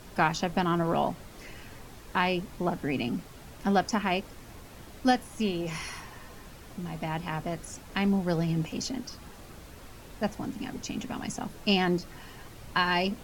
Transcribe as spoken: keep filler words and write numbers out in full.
Gosh, I've been on a roll. I love reading. I love to hike. Let's see. My bad habits. I'm really impatient. That's one thing I would change about myself. And I